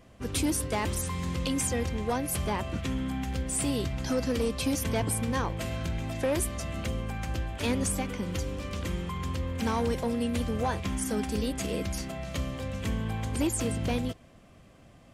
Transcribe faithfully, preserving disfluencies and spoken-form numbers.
For two steps, insert one step. See, totally two steps now. First and second. Now we only need one, so delete it. This is Benny.